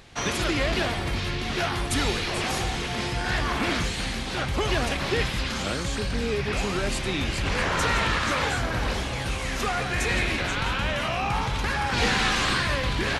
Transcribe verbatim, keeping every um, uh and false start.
This is the end. Do it. Take this. I should be able to rest easy. Try this.